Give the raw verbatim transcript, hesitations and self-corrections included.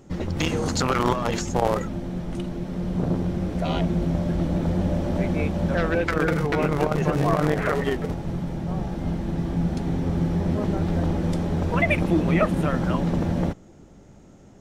Built with life for. Die. We need a red one one one money from you. What do you mean fool? Yes sir, no.